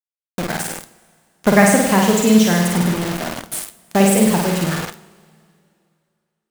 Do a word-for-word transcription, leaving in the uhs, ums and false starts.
Progressive. Progressive Casualty Insurance Company and Affiliates. Price and coverage match.